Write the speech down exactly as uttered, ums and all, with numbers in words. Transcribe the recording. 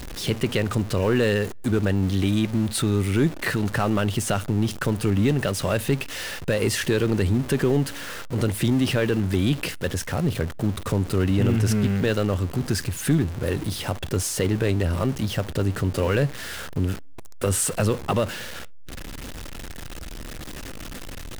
ich hätte gern Kontrolle über mein Leben zurück und kann manche Sachen nicht kontrollieren, ganz häufig bei Essstörungen der Hintergrund. Und dann finde ich halt einen Weg, weil das kann ich halt gut kontrollieren mhm. und das gibt mir dann auch ein gutes Gefühl, weil ich habe das selber in der Hand, ich habe da die Kontrolle. Und das, also, aber